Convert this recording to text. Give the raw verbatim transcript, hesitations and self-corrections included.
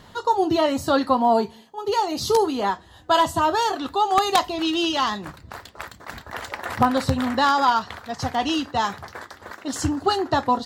No como un día de sol como hoy, un día de lluvia, para saber cómo era que vivían. Cuando se inundaba la Chacarita, el cincuenta por